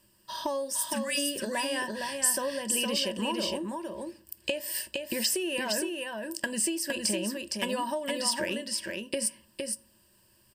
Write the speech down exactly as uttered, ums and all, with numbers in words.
Holds three, three layer, layer solid leadership, solid leadership model. model. If, if your C E O, your C E O and the C-suite team, team and your whole, and industry, your whole industry is is